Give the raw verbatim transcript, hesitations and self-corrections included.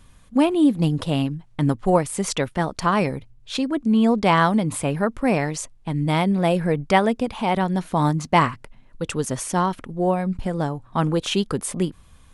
When evening came and the poor sister felt tired, she would kneel down and say her prayers, and then lay her delicate head on the fawn's back, which was a soft, warm pillow on which she could sleep.